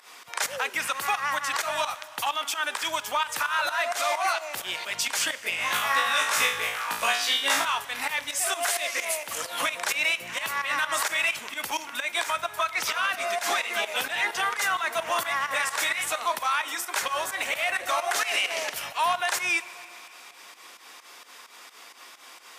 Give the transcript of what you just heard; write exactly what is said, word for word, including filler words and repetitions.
I gives a fuck what you throw up. All I'm trying to do is watch high life go up. Yeah, but you trippin', off the little tippin'. Bust your mouth and have your soup sippin'. Quick did it, yep, and I'ma spit it. You bootlegging motherfuckers, y'all need to quit it. Don't let turn me on like a woman that's fit it. So go buy you some clothes and hair to go with it. All I need